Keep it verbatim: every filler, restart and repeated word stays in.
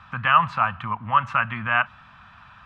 The downside to it, once I do that,